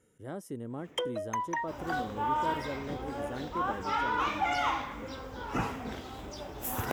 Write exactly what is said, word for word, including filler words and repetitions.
ह्या सिनेमांत ट्रिझाचें पात्र मनोविकार जाल्ले एक जाणटे बायलेचें आशिल्लें.